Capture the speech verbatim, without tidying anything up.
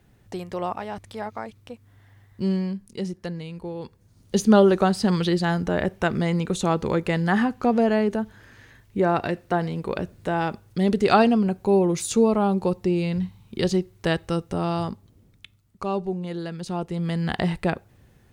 tuloajatkin ja kaikki. Mm, ja sitten niinku, sitten meillä oli myös semmoisia sääntöjä, että me ei niinku saatu oikein nähdä kavereita. Ja että, niinku, että meidän piti aina mennä koulusta suoraan kotiin. Ja sitten tota, kaupungille me saatiin mennä ehkä